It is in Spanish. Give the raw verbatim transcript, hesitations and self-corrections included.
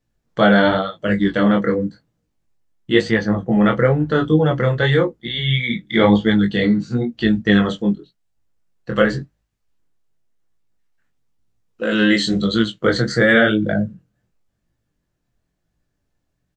para, para que yo te haga una pregunta. Y así hacemos como una pregunta tú, una pregunta yo, y, y vamos viendo quién, quién tiene más puntos. ¿Te parece? Dale, listo. Entonces puedes acceder al, al-